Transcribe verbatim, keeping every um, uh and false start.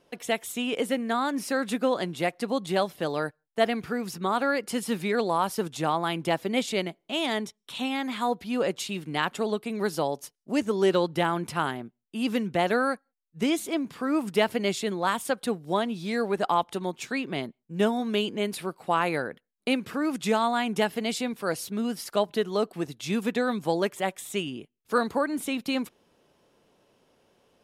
X C is a non-surgical injectable gel filler that improves moderate to severe loss of jawline definition and can help you achieve natural-looking results with little downtime. Even better, this improved definition lasts up to one year with optimal treatment. No maintenance required. Improve jawline definition for a smooth, sculpted look with Juvederm Volux X C. For important safety information,